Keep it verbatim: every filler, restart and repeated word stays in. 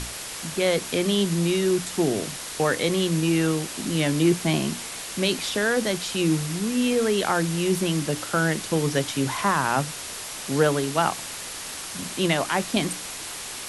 get any new tool or any new, you know, new thing, make sure that you really are using the current tools that you have really well. You know, I can't